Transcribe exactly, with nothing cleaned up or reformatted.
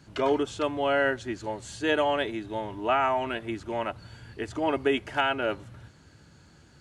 go to somewhere. He's going to sit on it. He's going to lie on it. He's going to, it's going to be kind of